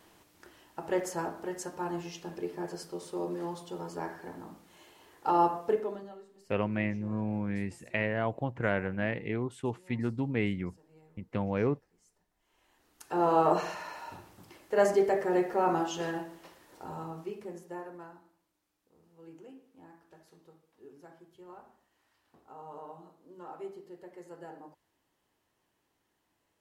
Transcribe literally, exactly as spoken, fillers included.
A predsa, predsa Pán Ježiš tam prichádza s tou svojou milosťou a záchranou. A pripomenuli sme... Pelo menos é ao contrário, né? Eu sou filho do meio. Então eu... Uh, teraz ide taká reklama, že uh, víkend zdarma v Lidli, nejak, tak som to zachytila. Uh, no a viete, to je také zadarmo.